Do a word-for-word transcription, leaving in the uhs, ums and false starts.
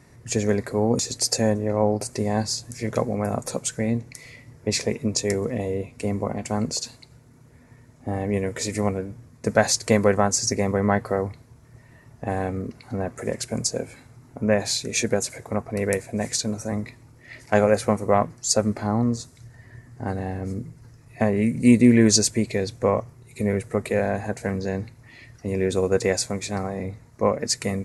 which is really cool. It's just to turn your old D S, if you've got one without a top screen, basically into a Game Boy Advanced. Um, you know, because if you wanted the best Game Boy Advance is the Game Boy Micro, um, and they're pretty expensive. And this, you should be able to pick one up on eBay for next to nothing. I got this one for about seven pounds, and um, yeah, you, you do lose the speakers, but you can always plug your headphones in, and you lose all the D S functionality. But it's again